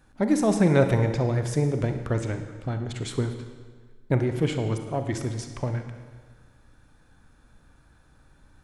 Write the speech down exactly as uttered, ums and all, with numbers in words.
"I guess I'll say nothing until I have seen the bank president," replied Mister Swift, and the official was obviously disappointed.